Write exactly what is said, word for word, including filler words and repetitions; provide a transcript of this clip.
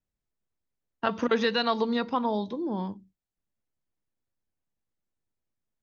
Ha, projeden alım yapan oldu mu?